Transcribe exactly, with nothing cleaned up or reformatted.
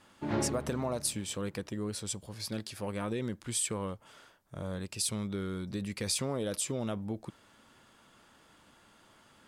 C'est pas tellement là-dessus, sur les catégories socio-professionnelles qu'il faut regarder, mais plus sur euh, les questions de, d'éducation. Et là-dessus, on a beaucoup